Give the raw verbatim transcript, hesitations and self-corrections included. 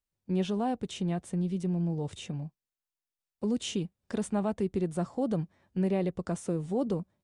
не желая подчиняться невидимому ловчему. Лучи, красноватые перед заходом, ныряли по косой в воду